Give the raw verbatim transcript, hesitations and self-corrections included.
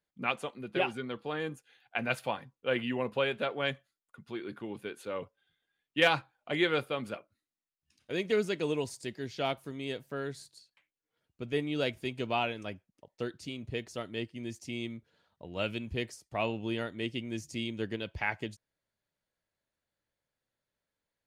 not something that, that yeah. was in their plans, and that's fine. Like, you want to play it that way, completely cool with it. So yeah, I give it a thumbs up. I think there was like a little sticker shock for me at first, but then you like think about it and like thirteen picks aren't making this team. eleven picks probably aren't making this team. They're going to package